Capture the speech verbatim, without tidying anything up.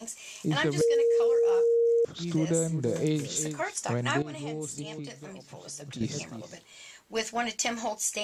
And I'm just going to color up student, this, the age, the cardstock. Now I went ahead and stamped it. Let me pull this up to the camera a little bit. With one of Tim Holtz stamps.